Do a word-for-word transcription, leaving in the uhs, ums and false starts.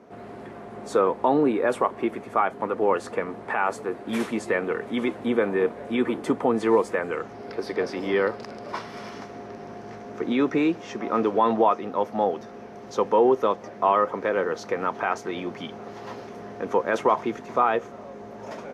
So only S R O C P fifty-five motherboards can pass the E U P standard, even, even the E U P two point oh standard. As you can see here, for E U P, should be under one watt in off mode. So both of our competitors cannot pass the E U P. And for S R O C P fifty-five,